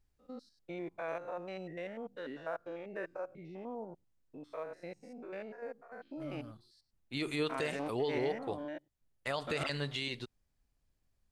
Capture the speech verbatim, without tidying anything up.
e o cara tá vendendo, já também deve estar pedindo uns quatrocentos e cinquenta para quinhentos. E, o- e o Ah, é terreno, um ô terreno, louco, né? é um terreno de